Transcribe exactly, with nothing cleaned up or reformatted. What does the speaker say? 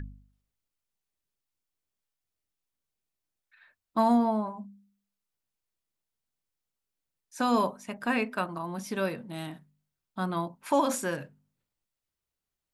おー、そう、世界観が面白いよね。あの、フォース、